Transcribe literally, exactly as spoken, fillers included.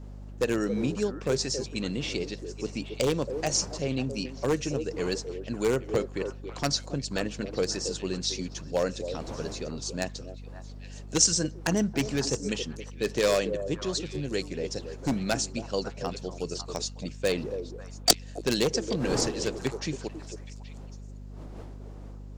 that a remedial process has been initiated with the aim of ascertaining the origin of the errors, and where appropriate, consequence management processes will ensue to warrant accountability on this matter. This is an unambiguous admission that there are individuals within the regulator who must be held accountable for this costly failure. The letter from NERSA is a victory for